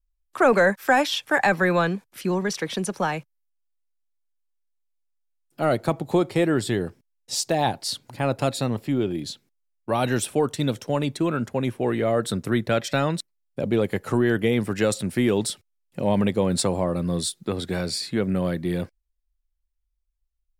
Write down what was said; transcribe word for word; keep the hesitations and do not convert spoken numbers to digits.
Kroger, fresh for everyone. Fuel restrictions apply. All right, couple quick hitters here. Stats, kind of touched on a few of these. Rodgers, fourteen of twenty, two hundred twenty-four yards and three touchdowns. That'd be like a career game for Justin Fields. Oh, I'm going to go in so hard on those those guys. You have no idea.